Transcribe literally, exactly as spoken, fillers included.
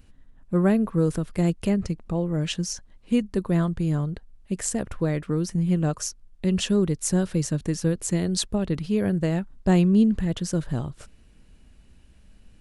A rank growth of gigantic bulrushes hid the ground beyond, except where it rose in hillocks, and showed its surface of desert sand spotted here and there by mean patches of heath.